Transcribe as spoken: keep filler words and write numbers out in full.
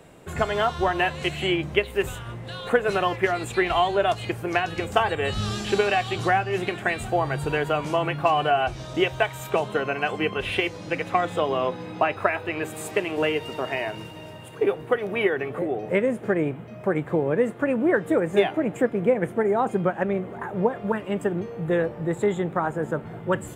Coming up, where Annette, if she gets this prism that'll appear on the screen all lit up, she gets the magic inside of it, she'll be able to actually grab the music and transform it. So there's a moment called uh, the Effects Sculptor that Annette will be able to shape the guitar solo by crafting this spinning lathe with her hand. It's pretty, pretty weird and cool. It, it is pretty pretty cool. It is pretty weird too. It's yeah. a pretty trippy game. It's pretty awesome. But I mean, what went into the, the decision process of what